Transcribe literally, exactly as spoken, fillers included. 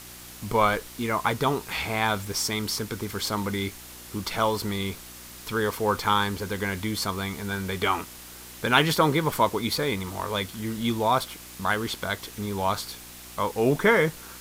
But, you know, I don't have the same sympathy for somebody who tells me three or four times that they're going to do something and then they don't. Then I just don't give a fuck what you say anymore. Like, you you lost my respect and you lost, oh, okay,